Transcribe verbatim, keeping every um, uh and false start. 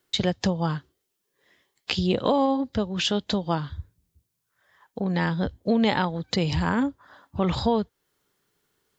של התורה, כי יאור פירושו תורה, ונערותיה הולכות